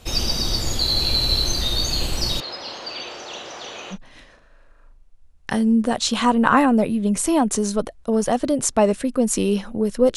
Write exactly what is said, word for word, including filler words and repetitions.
And that she had an eye on their evening seances was evidenced by the frequency with which